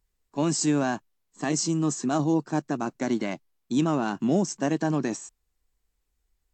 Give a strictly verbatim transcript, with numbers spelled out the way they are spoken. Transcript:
今週は最新のスマホを買ったばっかりで、今はもう廃れたのです。